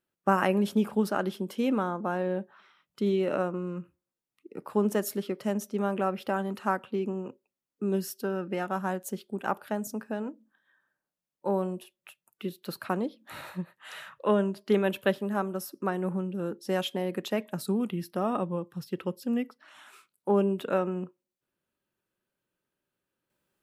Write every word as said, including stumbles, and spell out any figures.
war eigentlich nie großartig ein Thema, weil die ähm, grundsätzliche Tendenz, die man, glaube ich, da an den Tag legen müsste, wäre halt sich gut abgrenzen können. Und die, das kann ich. Und dementsprechend haben das meine Hunde sehr schnell gecheckt. Ach so, die ist da, aber passiert trotzdem nichts. Und ähm,